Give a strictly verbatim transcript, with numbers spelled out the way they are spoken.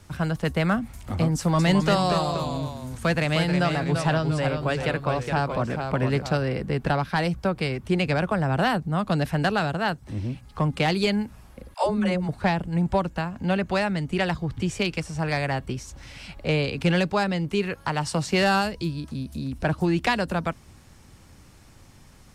Trabajando este tema. Ajá. En su momento, su momento fue, tremendo, fue tremendo, me acusaron, me acusaron de cualquier, de cualquier cosa, cosa por, por el hecho de, de trabajar esto que tiene que ver con la verdad, ¿no? Con defender la verdad, uh-huh. con que alguien, hombre, mujer, no importa, no le pueda mentir a la justicia y que eso salga gratis, eh, que no le pueda mentir a la sociedad y, y, y perjudicar a otra persona